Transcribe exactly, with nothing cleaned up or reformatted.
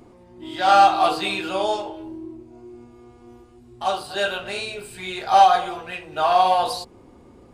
या अजीजो अज़्ज़िरनी फी आयुनिन नास,